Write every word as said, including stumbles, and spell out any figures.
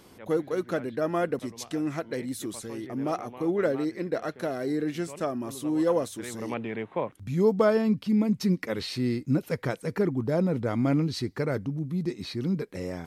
Akwai ƙauyuka da dama da ke cikin haɗari sosai, amma akwai wurare inda aka yi rajista masu yawa sosai. Biyo bayan kimancin ƙarshe na tsaka-tsakar gudanar damanar shekara dubu biyu da ishirin da ɗaya,